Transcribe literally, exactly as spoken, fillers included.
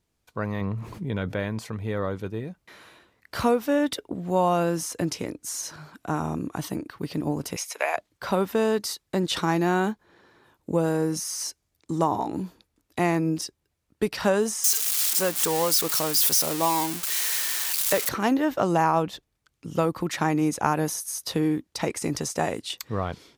bringing, you know, bands from here over there? COVID was intense. Um, I think we can all attest to that. COVID in China was long, and because the doors were closed for so long, it kind of allowed local Chinese artists to take centre stage. Right.